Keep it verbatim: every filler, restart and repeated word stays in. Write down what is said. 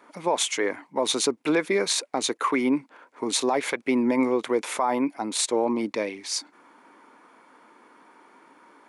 of Austria was as oblivious as a queen whose life had been mingled with fine and stormy days.